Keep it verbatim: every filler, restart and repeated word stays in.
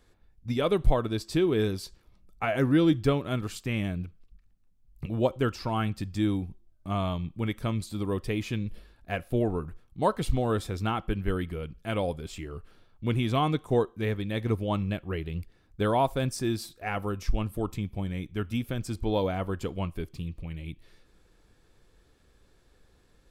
The other part of this too is I, I really don't understand what they're trying to do um, when it comes to the rotation at forward. Marcus Morris has not been very good at all this year. When he's on the court, they have a negative one net rating. Their offense is average, one fourteen point eight. Their defense is below average at one fifteen point eight.